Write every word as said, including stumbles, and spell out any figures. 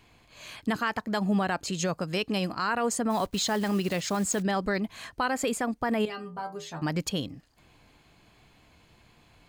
Nakatakdang humarap si Djokovic ngayong araw sa mga opisyal ng migrasyon sa Melbourne para sa isang panayam bago siya ma-detain.